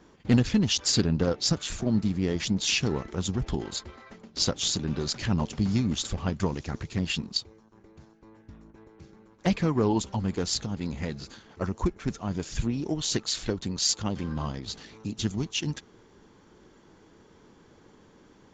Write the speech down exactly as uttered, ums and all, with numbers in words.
In a finished cylinder, such form deviations show up as ripples. Such cylinders cannot be used for hydraulic applications. Eco-Roll's Omega skiving heads are equipped with either three or six floating skiving knives, each of which in